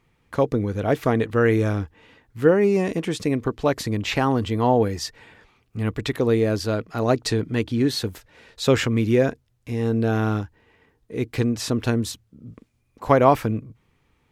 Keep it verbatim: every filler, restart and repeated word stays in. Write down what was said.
coping with it. I find it very, uh, very uh, interesting and perplexing and challenging always, you know, particularly as uh, I like to make use of social media, and uh, it can sometimes, quite often,